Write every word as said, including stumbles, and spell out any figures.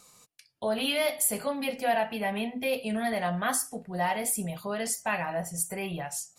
Olive se convirtió rápidamente en una de las más populares y mejores pagadas estrellas.